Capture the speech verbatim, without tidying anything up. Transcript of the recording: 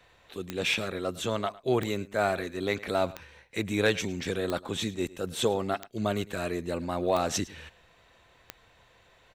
di lasciare la zona orientale dell'enclave e di raggiungere la cosiddetta zona umanitaria di Al-Mawasi.